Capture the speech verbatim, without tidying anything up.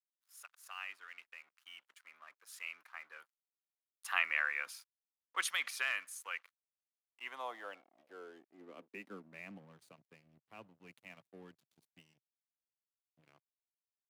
size or anything pee between like the same kind of time areas, which makes sense. Like, even though you're an, you're, you're a bigger mammal or something, you probably can't afford to just be, you know,